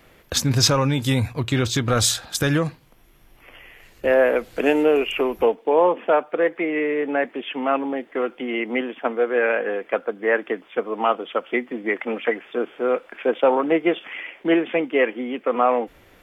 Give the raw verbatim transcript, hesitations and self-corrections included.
Στην Θεσσαλονίκη ο κύριος Τσίπρας. Στέλιο. Ε, πριν σου το πω, θα πρέπει να επισημάνουμε και ότι μίλησαν βέβαια ε, κατά τη διάρκεια της εβδομάδας αυτή της Διεθνούς Έκθεσης Θεσσαλονίκης, μίλησαν και οι αρχηγοί των άλλων